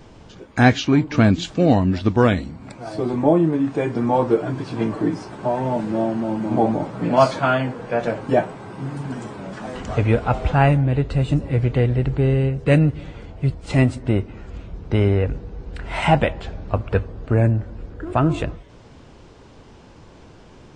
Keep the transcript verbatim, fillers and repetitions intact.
actually transforms the brain. So the more you meditate, the more the amplitude increase. Oh, more, more, more. More, more. Yes. More time, better. Yeah. If you apply meditation every day a little bit, then you change the, the habit of the brain function.